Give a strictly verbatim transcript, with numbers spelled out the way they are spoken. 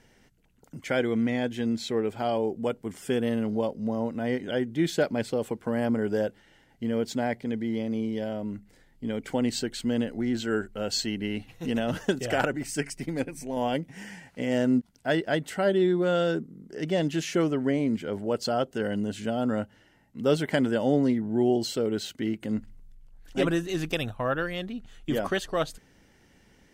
try to imagine sort of how what would fit in and what won't. And I, I do set myself a parameter that, you know, it's not going to be any, um, you know, twenty-six minute Weezer uh, C D. You know, it's yeah. got to be sixty minutes long. And I, I try to, uh, again, just show the range of what's out there in this genre. Those are kind of the only rules, so to speak. And yeah, I, but is, is it getting harder, Andy? You've yeah. crisscrossed